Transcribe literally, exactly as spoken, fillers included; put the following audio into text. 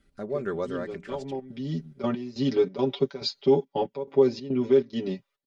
I wonder whether I can trust you. Normandie dans les îles d'Entrecasteaux en Papouasie-Nouvelle-Guinée.